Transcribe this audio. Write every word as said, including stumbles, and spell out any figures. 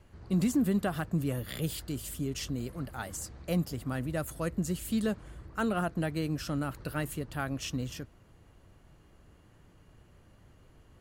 In diesem Winter hatten wir richtig viel Schnee und Eis. Endlich mal wieder freuten sich viele. Andere hatten dagegen schon nach drei, vier Tagen Schneeschippen